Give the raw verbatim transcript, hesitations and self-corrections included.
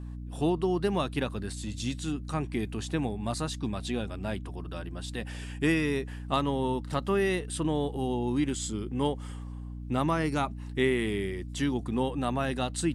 報道でも明らかですし、事実関係としてもまさしく間違いがないところでありまして、えー、あのたとえそのウイルスの名前が、えー、中国の名前がつい